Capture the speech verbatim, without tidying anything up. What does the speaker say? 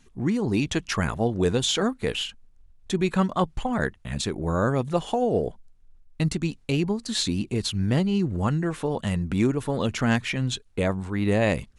really to travel with a circus, to become a part, as it were, of the whole, and to be able to see its many wonderful and beautiful attractions every day.